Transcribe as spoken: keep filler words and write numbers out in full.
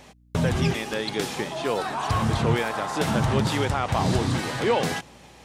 在今年的一个选秀的球员来讲，是很多机会他要把握住的。哎呦，